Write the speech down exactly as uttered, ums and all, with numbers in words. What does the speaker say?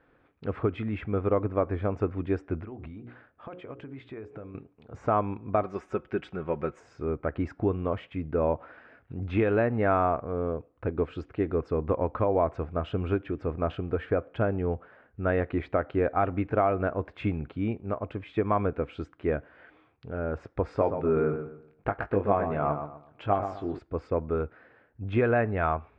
wchodziliśmy w rok dwa tysiące dwudziesty drugi, choć oczywiście jestem sam bardzo sceptyczny wobec takiej skłonności do dzielenia tego wszystkiego, co dookoła, co w naszym życiu, co w naszym doświadczeniu, na jakieś takie arbitralne odcinki. No oczywiście mamy te wszystkie sposoby taktowania czasu, sposoby dzielenia